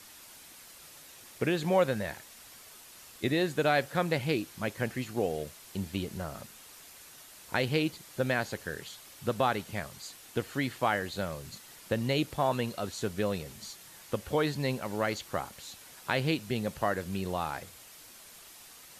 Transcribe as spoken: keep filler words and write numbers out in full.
But it is more than that. It is that I have come to hate my country's role in Vietnam. I hate the massacres, the body counts, the free fire zones, the napalming of civilians, the poisoning of rice crops. I hate being a part of My Lai.